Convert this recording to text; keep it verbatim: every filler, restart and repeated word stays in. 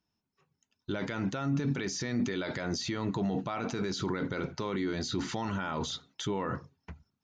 La cantante presente la canción como parte de su repertorio en su Funhouse Tour.